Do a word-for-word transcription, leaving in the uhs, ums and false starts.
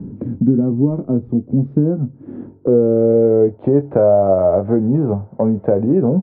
de la voir à son concert euh, qui est à Venise, en Italie, donc.